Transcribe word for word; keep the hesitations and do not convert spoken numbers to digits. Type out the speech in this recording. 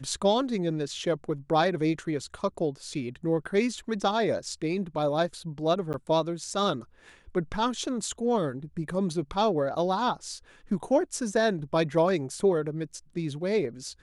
Absconding in this ship with bride of Atreus' cuckold seed, nor crazed Medea, stained by life's blood of her father's son. But passion scorned becomes of power, alas, who courts his end by drawing sword amidst these waves.